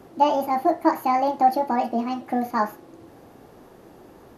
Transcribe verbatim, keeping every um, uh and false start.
There is a food court selling Teochew porridge behind Cruz's house.